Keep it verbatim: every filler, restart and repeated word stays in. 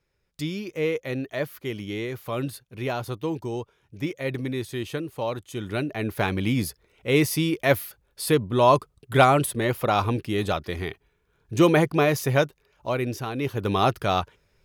T A N F کے لیے funds ریاستوں کو the administration for children and families a C F سے بلاک گرانٹس میں فراہم کیے جاتے ہیں، جو محکمہ صحت اور انسانی خدمات کا